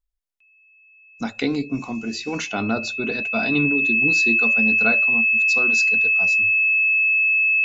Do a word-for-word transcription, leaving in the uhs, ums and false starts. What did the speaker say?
Nach gängigen Kompressionsstandards würde etwa eine Minute Musik auf eine drei Komma fünf Zoll Diskette passen.